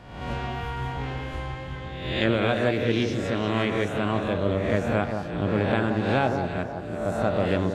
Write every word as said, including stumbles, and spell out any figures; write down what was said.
E allora Lazzari Felici siamo noi questa notte con l'orchestra napoletana di jazz. In passato abbiamo